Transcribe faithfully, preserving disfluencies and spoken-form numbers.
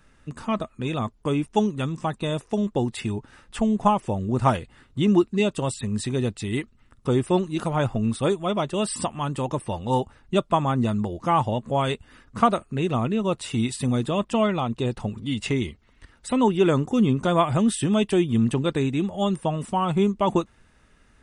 卡特里娜颶風引發嘅風暴潮沖垮防護堤，淹沒呢一座城市嘅日子。颶風以及係洪水毀壞咗十萬座嘅房屋，一百萬人無家可歸。卡特里娜呢一個詞成為咗災難嘅同義詞。新奧爾良官員計劃響損毀最嚴重嘅地點安放花圈，包括